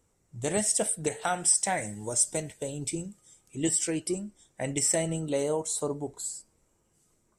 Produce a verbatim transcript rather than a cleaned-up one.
The rest of Graham's time was spent painting, illustrating and designing layouts for books.